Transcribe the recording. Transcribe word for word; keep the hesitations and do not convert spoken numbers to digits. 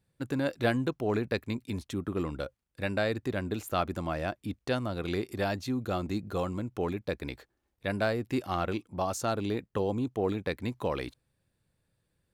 ഉദാഹരണത്തിന്, രണ്ട് പോളിടെക്നിക് ഇൻസ്റ്റിറ്റ്യൂട്ടുകളുണ്ട്, രണ്ടായിരത്തി രണ്ടിൽ സ്ഥാപിതമായ ഇറ്റാനഗറിലെ രാജീവ് ഗാന്ധി ഗവൺമെന്റ് പോളിടെക്നിക്, രണ്ടായിരത്തി ആറിൽ ബാസാറിലെ ടോമി പോളിടെക്നിക് കോളേജ്.